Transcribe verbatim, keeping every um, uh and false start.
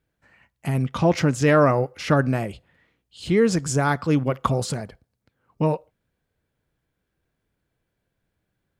and Culture Zero Chardonnay. Here's exactly what Cole said. Well,